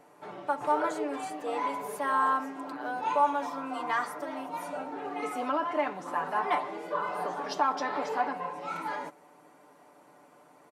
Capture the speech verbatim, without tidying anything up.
Pa pomaže mi učiteljica, pomažu mi nastavnici. Jesi imala tremu sada? Ne. Šta očekuješ sada?